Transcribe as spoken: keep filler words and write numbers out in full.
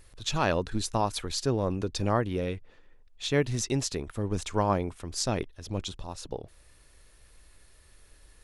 The child, whose thoughts were still on the Thénardier, shared his instinct for withdrawing from sight as much as possible.